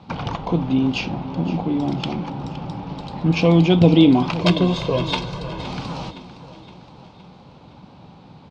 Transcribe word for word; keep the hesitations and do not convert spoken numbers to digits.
Codinci, non ce l'avevo già da prima, quanto sono stronzo.